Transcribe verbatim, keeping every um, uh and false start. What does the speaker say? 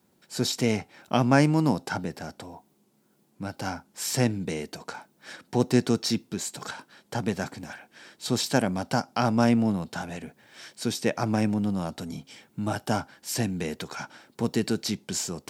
そして甘いものを食べた後、またせんべいとかポテトチップスとか食べたくなる。そしたらまた甘いものを食べる。そして甘いものの後にまたせんべいとかポテトチップスを